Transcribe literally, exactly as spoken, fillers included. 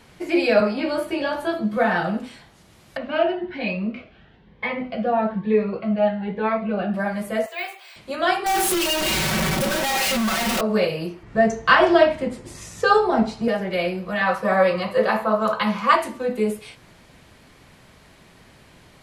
In this video you will see lots of brown, a vibrant pink and a dark blue, and then with dark blue and brown accessories. You might not see the connection right away, but I liked it so much the other day when I was wearing it that I felt, well, I had to put this